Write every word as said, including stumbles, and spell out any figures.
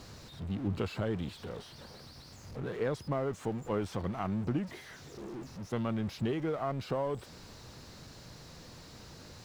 Wie unterscheide ich das? Also erstmal vom äußeren Anblick. Wenn man den Schnägel anschaut,